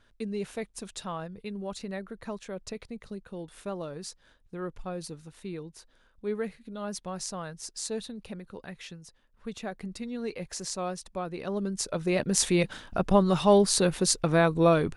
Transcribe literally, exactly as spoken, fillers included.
in the effects of time in what in agriculture are technically called fallows, the repose of the fields, we recognise by science certain chemical actions which are continually exercised by the elements of the atmosphere upon the whole surface of our globe.